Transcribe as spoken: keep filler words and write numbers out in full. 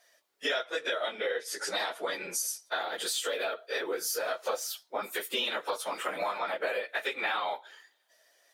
Yeah, I played there under six and a half wins, uh, just straight up. It was uh, plus one fifteen or plus one twenty-one when I bet it. I think now